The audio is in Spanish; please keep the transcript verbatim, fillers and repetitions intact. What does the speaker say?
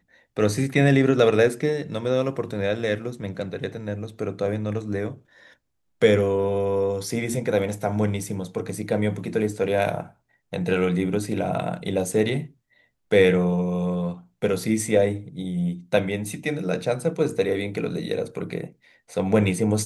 Pero sí tiene libros, la verdad es que no me he dado la oportunidad de leerlos, me encantaría tenerlos, pero todavía no los leo. Pero sí dicen que también están buenísimos, porque sí cambia un poquito la historia entre los libros y la, y la serie, pero, pero sí, sí hay. Y también si tienes la chance, pues estaría bien que los leyeras, porque son buenísimos.